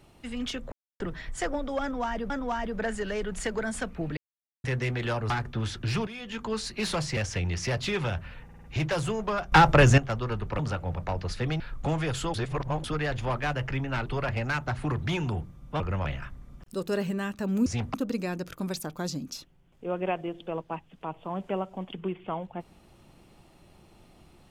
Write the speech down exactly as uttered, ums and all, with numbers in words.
vinte e quatro, segundo o Anuário, Anuário Brasileiro de Segurança Pública. Entender melhor os actos jurídicos e sociais. Essa iniciativa, Rita Zuba, a apresentadora do programa Acompa Pautas Femininas, conversou com a professora e advogada criminalista Renata Furbino. Vamos programa amanhã. Doutora Renata, muito, muito obrigada por conversar com a gente. Eu agradeço pela participação e pela contribuição com a